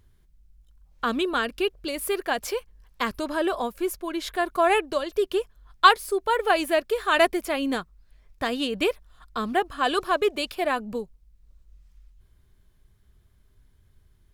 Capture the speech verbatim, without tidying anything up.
আমি মার্কেটপ্লেসের কাছে এত ভালো অফিস পরিষ্কার করার দলটিকে আর সুপারভাইজারকে হারাতে চাই না, তাই এদের আমরা ভালোভাবে দেখে রাখব।